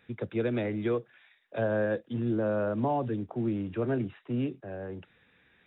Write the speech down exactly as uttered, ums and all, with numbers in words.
di capire meglio eh, il modo in cui i giornalisti, eh,